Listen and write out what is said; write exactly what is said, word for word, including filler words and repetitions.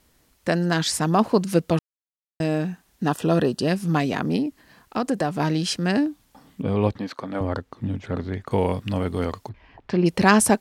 Ten nasz samochód wypożyczony na Florydzie, w Miami, oddawaliśmy... Lotnisko Newark, New Jersey, koło Nowego Jorku. Czyli trasa,